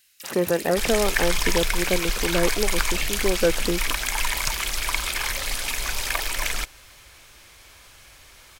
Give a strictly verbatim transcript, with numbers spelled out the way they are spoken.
für sein älterer und einziger Bruder Nikolai im russischen Bürgerkrieg.